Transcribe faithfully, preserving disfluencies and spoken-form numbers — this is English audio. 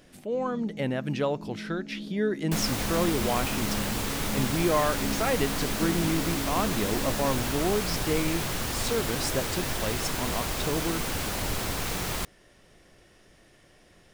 Formed an evangelical church here in Centralia, Washington, and we are excited to bring you the audio of our Lord's Day service that took place on October